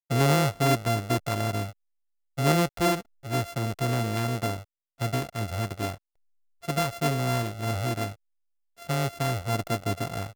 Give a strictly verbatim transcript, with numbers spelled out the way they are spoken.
ᱱᱚᱣᱟ ᱦᱚᱭ ᱵᱟᱹᱨᱰᱩ ᱛᱟᱞᱟᱨᱮ ᱢᱚᱱᱤᱯᱩᱨ ᱨᱮ ᱥᱟᱱᱛᱚᱱᱟ ᱧᱟᱢ ᱫᱚ ᱟᱹᱰᱤ ᱟᱡᱷᱟᱴ ᱜᱮᱭᱟ, ᱪᱮᱫᱟᱜ ᱥᱮ ᱱᱚᱣᱟ ᱞᱟᱹᱲᱦᱟᱹᱭ ᱨᱮ ᱥᱟᱭ ᱥᱟᱭ ᱦᱚᱲ ᱠᱚ ᱜᱚᱡᱚᱜᱼᱟ᱾